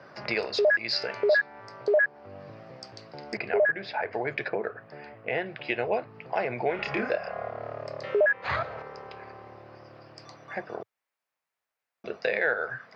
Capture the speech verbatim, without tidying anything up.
The deal is with these things. We can now produce a hyperwave decoder. And you know what? I am going to do that. Hyperwave. There.